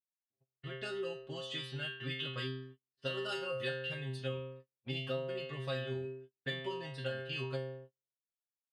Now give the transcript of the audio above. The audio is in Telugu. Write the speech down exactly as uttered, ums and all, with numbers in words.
ట్విట్టర్లో పోస్ట్ చేసిన ట్వీట్లపై సరదాగా వ్యాఖ్యానించడం మీ కంపెనీ ప్రొఫైల్ను పెంపొందించడానికి ఒక